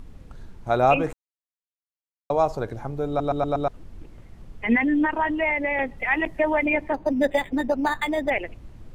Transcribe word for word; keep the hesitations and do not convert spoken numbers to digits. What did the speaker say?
هلا بك. واصلك الحمد لله. لا لا لا لا. أنا المرة اللي أنا تو أنا أتصل بك أحمد الله على ذلك.